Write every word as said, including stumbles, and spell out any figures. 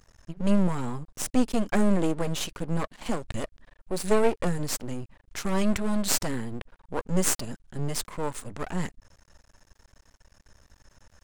Meanwhile, speaking only when she could not help it, was very earnestly trying to understand what Mister and Miss Crawford were at.